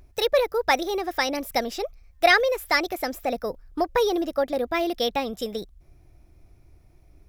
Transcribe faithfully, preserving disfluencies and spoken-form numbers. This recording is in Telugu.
త్రిపురకు పదిహేనవ ఫైనాన్స్ కమిషన్ గ్రామీణ స్థానిక సంస్థలకు ముప్పై ఎనిమిది కోట్ల రూపాయలు కేటాయించింది.